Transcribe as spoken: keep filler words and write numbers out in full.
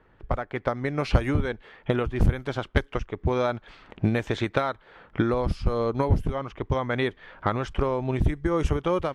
para que también nos ayuden en los diferentes aspectos que puedan necesitar los uh, nuevos ciudadanos que puedan venir a nuestro municipio y sobre todo también